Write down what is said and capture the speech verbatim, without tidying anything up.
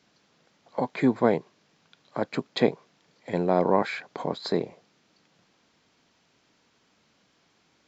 Ocuvite Accucheck and La Roche Porsay